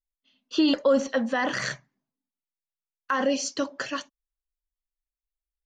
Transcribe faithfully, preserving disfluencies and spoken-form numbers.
Hi oedd y ferch aristocrataidd